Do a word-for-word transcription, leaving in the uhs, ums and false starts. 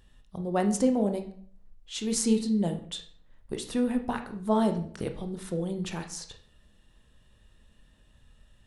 On the Wednesday morning, she received a note which threw her back violently upon the Fawn interest.